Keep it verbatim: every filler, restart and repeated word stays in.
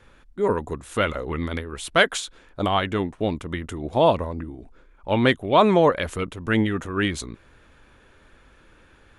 You're a good fellow in many respects, and I don't want to be too hard on you. I'll make one more effort to bring you to reason.